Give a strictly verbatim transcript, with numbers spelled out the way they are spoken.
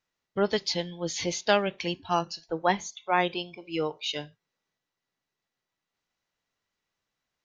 Brotherton was historically part of the West Riding of Yorkshire.